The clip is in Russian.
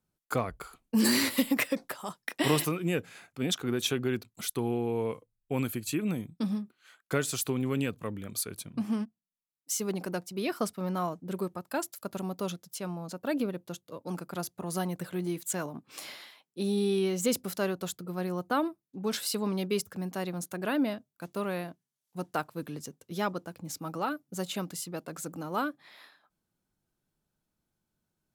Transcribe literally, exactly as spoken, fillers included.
как? Как? Просто, нет, понимаешь, когда человек говорит, что он эффективный, угу. кажется, что у него нет проблем с этим. Угу. Сегодня, когда к тебе ехала, вспоминала другой подкаст, в котором мы тоже эту тему затрагивали, потому что он как раз про занятых людей в целом. И здесь повторю то, что говорила там. Больше всего меня бесит комментарии в Инстаграме, которые вот так выглядят. Я бы так не смогла. Зачем ты себя так загнала?